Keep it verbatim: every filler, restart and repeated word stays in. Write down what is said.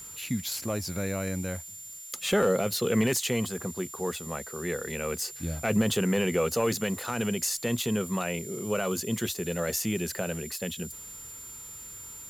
huge slice of A I in there. Sure, absolutely. I mean, it's changed the complete course of my career. You know, it's, yeah. I'd mentioned a minute ago, it's always been kind of an extension of my, what I was interested in, or I see it as kind of an extension of